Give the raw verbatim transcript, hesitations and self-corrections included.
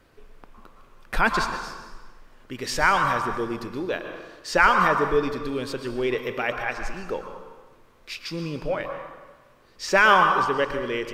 consciousness. Because sound has the ability to do that. Sound has the ability to do it in such a way that it bypasses ego. Extremely important. Sound is directly related to